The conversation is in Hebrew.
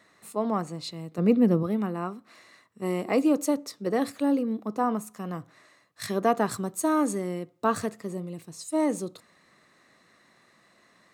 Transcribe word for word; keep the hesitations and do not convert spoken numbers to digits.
הפומו הזה שתמיד מדברים עליו, והייתי יוצאת בדרך כלל עם אותה המסקנה. חרדת ההחמצה זה פחד כזה מלפספס, זאת